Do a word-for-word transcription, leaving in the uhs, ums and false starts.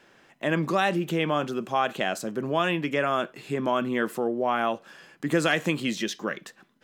And I'm glad he came onto the podcast. I've been wanting to get on him on here for a while because I think he's just great.